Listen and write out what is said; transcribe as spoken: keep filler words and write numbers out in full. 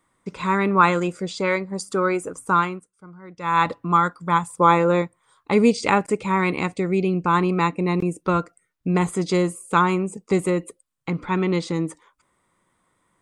to Karen Wiley for sharing her stories of signs from her dad, Mark Rassweiler. I reached out to Karen after reading Bonnie McInerney's book, Messages, Signs, Visits, and Premonitions